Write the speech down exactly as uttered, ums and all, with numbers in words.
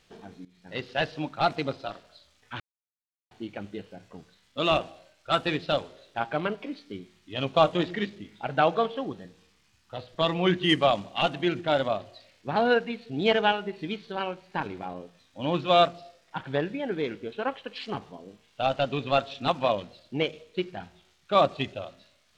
اس اسمه كارتي بالسارس. كم بيسر كوكس. لا كاتي بالساوس. تا كمان كريستي. يانو كاتو اس كريستي. أرداوغو سودن. Kaspar Multibam, atbildkārvārds. Valdis, Miervaldis, Visvalds, Talivalds. Un uzvārds? Ak, vēl vienu vēlti, jūs rakstat Šnapvalds. Tā tad uzvārds Šnapvalds? Nē, citāds. Kā citāds?